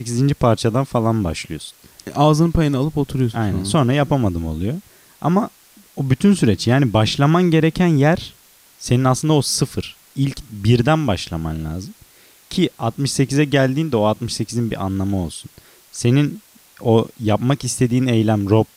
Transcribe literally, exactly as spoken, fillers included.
sekizinci parçadan falan başlıyorsun. E, ağzının payını alıp oturuyorsun. Aynen. Sonra. sonra yapamadım oluyor. Ama o bütün süreç, yani başlaman gereken yer senin aslında o sıfır. İlk birden başlaman lazım. Ki altmış sekize geldiğinde o altmış sekizin bir anlamı olsun. Senin o yapmak istediğin eylem, rob